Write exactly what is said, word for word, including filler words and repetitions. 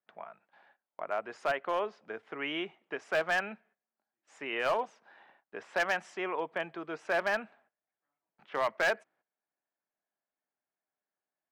one. What are the cycles? The three, the seven seals. The seventh seal open to the seven trumpets.